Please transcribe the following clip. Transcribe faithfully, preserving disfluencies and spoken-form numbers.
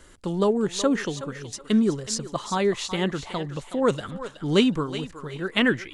The lower social grades, emulous of the higher standard held before them, labor with greater energy.